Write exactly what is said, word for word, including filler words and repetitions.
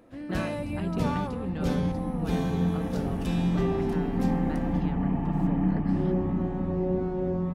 Not, I do, I do know when I'm a little, like I have met Cameron before.